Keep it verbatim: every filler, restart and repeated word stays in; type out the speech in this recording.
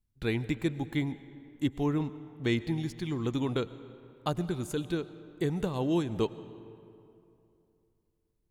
Train ticket booking ഇപ്പോഴും waiting ലിസ്റ്റിൽ ഉള്ളതുകൊണ്ട് അതിന്റെ റിസൾട്ട് എന്താവോ എന്തോ.